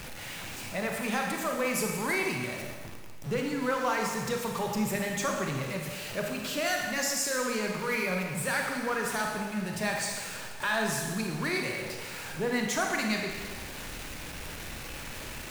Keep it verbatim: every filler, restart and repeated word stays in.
And if we have different ways of reading it, then you realize the difficulties in interpreting it. If, if we can't necessarily agree on exactly what is happening in the text as we read it, then interpreting it